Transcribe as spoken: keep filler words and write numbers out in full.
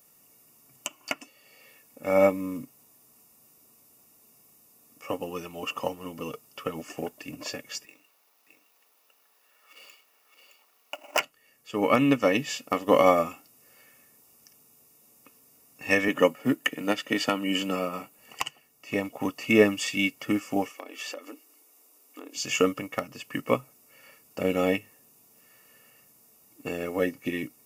Um, probably the most common will be like twelve, fourteen, sixteen. So on the vise I've got a heavy grub hook. In this case I'm using a Tiemco T M C two four five seven. It's the Shrimp and Caddis Pupa, down eye, uh, wide, gray,